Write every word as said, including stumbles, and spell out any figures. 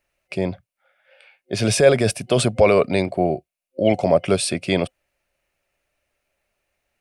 Ja sille selkeästi tosi paljon niin kuin ulkomaat lössiä kiinnostaa.